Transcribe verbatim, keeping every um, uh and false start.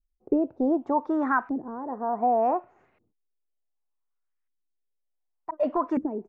पेट की, जो कि यहाँ पर आ रहा है टाइको की साइड